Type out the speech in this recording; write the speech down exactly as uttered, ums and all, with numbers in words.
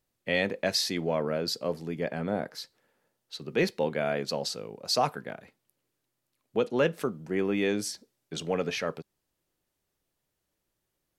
and F C Juarez of Liga M X. So the baseball guy is also a soccer guy. What Ledford really is, is one of the sharpest